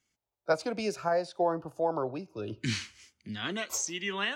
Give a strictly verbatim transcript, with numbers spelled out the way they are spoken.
That's going to be his highest scoring performer weekly. No, not CeeDee Lamb.